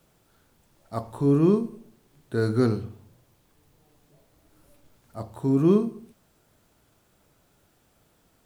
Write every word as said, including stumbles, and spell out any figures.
Akuru teugel. Akuru